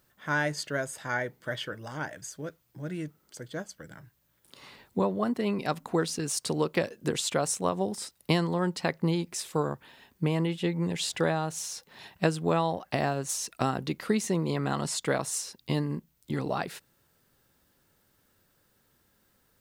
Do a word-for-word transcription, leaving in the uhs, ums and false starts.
high stress, high pressure lives. What what do you suggest for them? Well, one thing, of course, is to look at their stress levels and learn techniques for managing their stress, as well as uh, decreasing the amount of stress in your life.